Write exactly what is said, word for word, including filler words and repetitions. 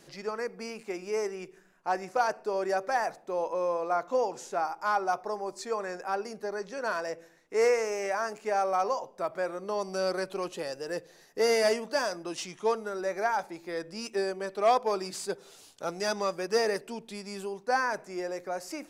Girone B che ieri ha di fatto riaperto eh, la corsa alla promozione all'interregionale e anche alla lotta per non retrocedere. E aiutandoci con le grafiche di eh, Metropolis andiamo a vedere tutti i risultati e le classifiche.